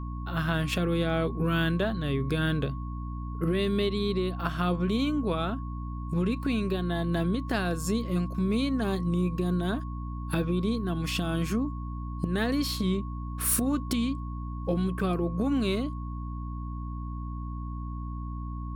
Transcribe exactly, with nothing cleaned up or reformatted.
aha nsharo ya Rwanda na Uganda rwemereire aha buringwa burikwingana na mitazi enkumi ina n'igana abiri na mushanju narishi fuuti omutwaro gumwe